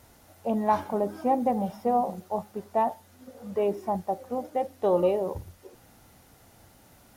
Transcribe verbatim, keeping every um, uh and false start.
En la colección del Museo Hospital de Santa Cruz de Toledo.